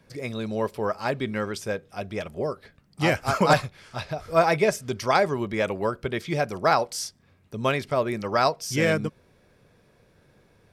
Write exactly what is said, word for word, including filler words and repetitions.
angling more for I'd be nervous that I'd be out of work. Yeah. I, I, I, I guess the driver would be out of work, but if you had the routes, the money's probably in the routes. Yeah. And, the-